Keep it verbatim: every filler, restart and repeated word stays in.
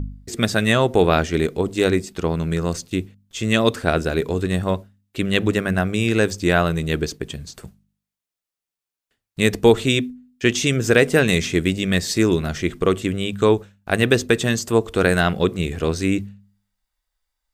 sme sa neopovážili oddialiť trónu milosti, či neodchádzali od neho, kým nebudeme na míle vzdialení nebezpečenstvu. Niet pochýb, že čím zreteľnejšie vidíme silu našich protivníkov a nebezpečenstvo, ktoré nám od nich hrozí,